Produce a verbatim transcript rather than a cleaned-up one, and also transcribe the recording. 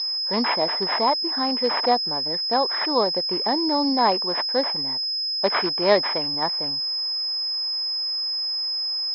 Princess, who sat behind her stepmother, felt sure that the unknown knight was Percinet, but she dared say nothing.